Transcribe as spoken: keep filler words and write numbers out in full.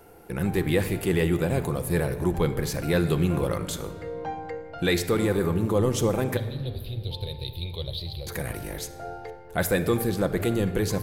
Un viaje que le ayudará a conocer al grupo empresarial Domingo Alonso. La historia de Domingo Alonso arranca en mil novecientos treinta y cinco en las Islas Canarias. Hasta entonces la pequeña empresa